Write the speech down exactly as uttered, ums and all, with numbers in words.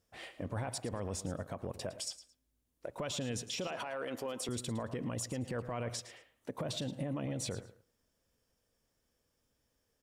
and perhaps give our listener a couple of tips. The question is, should I hire influencers to market my skincare products? The question and my answer.